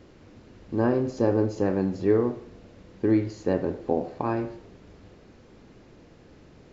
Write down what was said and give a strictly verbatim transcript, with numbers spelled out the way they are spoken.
nine seven seven zero three seven four five